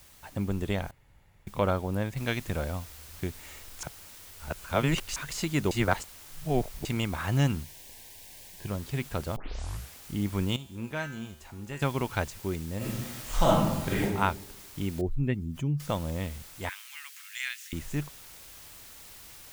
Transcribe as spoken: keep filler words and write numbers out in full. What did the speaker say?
많은 분들이 알 거라고는 생각이 들어요. 그 학식이 높고 호심이 많은 그런 캐릭터죠. 이분이 인간이 잠재적으로 가지고 있는 선 그리고 악, 이 모순된 이중성을 약물로 분리할 수 있을